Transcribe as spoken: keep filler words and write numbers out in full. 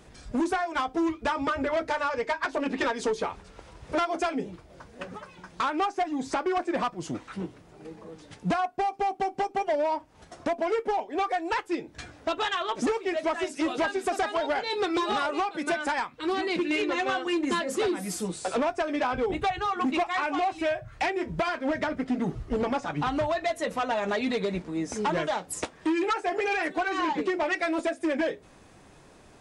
Who say una pull that man they want canal they can't ask for me picking at the social. Now go tell me. I not say you sabi what did happen to. That popo popo popo popo lipo, you don't get nothing. Papa na rope. Look it was it was it yourself where. Na rope it take time. I don't need to never win this race. I'm not telling me that though. Because you don't look. I not say any bad way girl picking do in mama sabi. I know when better follow na you dey get the praise. I know that. You know say me no dey encourage me picking but make I no say still dey.